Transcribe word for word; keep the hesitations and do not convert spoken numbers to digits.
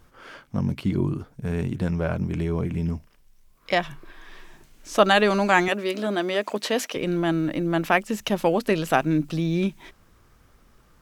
når man kigger ud øh, i den verden, vi lever i lige nu. Ja, sådan er det jo nogle gange, at virkeligheden er mere grotesk, end man, end man faktisk kan forestille sig, at den blive.